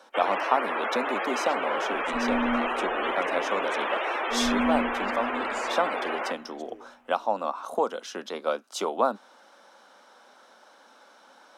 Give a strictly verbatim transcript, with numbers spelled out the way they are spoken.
然后它的一个针对对象呢是有一定限制的，就比如刚才说的这个十万平方米以上的这个建筑物，然后呢或者是这个九万